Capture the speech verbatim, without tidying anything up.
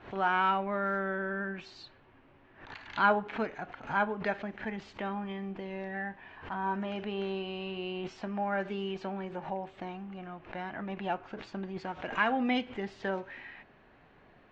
flowers. I will put a, I will definitely put a stone in there. Uh, maybe some more of these, only the whole thing, you know, bent, or maybe I'll clip some of these off. But I will make this so